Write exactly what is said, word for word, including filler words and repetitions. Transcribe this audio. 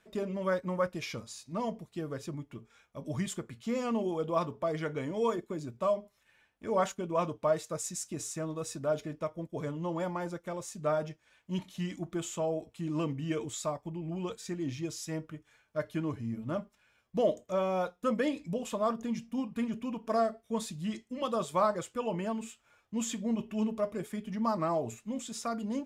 ter, não, vai, não vai ter chance. Não, porque vai ser muito... O risco é pequeno, o Eduardo Paes já ganhou e coisa e tal. Eu acho que o Eduardo Paes está se esquecendo da cidade que ele está concorrendo. Não é mais aquela cidade em que o pessoal que lambia o saco do Lula se elegia sempre aqui no Rio, né? Bom, uh, também Bolsonaro tem de tudo, tem de tudo para conseguir uma das vagas, pelo menos, no segundo turno para prefeito de Manaus. Não se sabe nem